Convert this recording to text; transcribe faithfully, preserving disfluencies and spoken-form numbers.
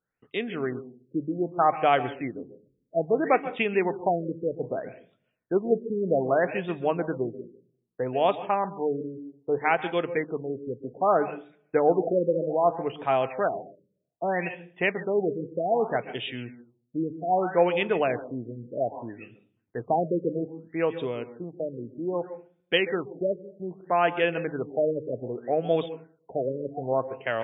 injury to be your top guy receiver. And think about the team they were playing with Tampa Bay. This was a team that last year won the division. They lost Tom Brady. They had to go to Baker Mayfield because their only quarterback on the roster was Kyle Trask. And Tampa Bay was in salary cap issues the entire going into last season's offseason. They signed Baker Mayfield to a two-friendly deal. Baker just sneaked by getting them into the playoffs after they almost collapsed and lost to Carolina.